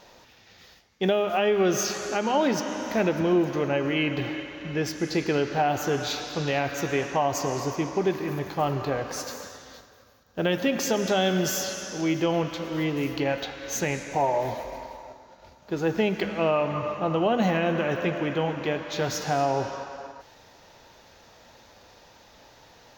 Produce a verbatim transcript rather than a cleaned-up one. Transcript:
You know, I was, I'm always kind of moved when I read this particular passage from the Acts of the Apostles, if you put it in the context. And I think sometimes we don't really get Saint Paul. Because I think, um, on the one hand, I think we don't get just how